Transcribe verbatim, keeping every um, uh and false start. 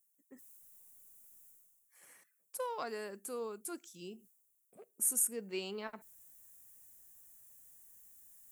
Estou, olha, estou estou aqui, sossegadinha,